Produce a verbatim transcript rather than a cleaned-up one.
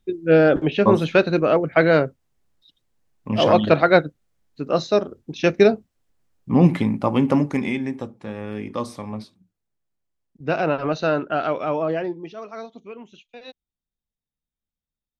مش شايف خلاص. المستشفيات هتبقى اول حاجه مش او عارف. اكتر حاجه هتت- تتاثر؟ انت شايف كده؟ ممكن. طب انت ممكن ايه اللي انت ت- يتأثر مثلا؟ ده انا مثلا او او, أو يعني مش اول حاجه تخطر في بال المستشفيات.